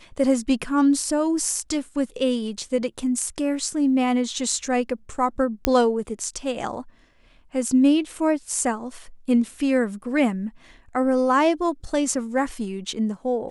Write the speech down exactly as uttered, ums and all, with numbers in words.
that has become so stiff with age that it can scarcely manage to strike a proper blow with its tail, has made for itself, in fear of Grim, a reliable place of refuge in the hole.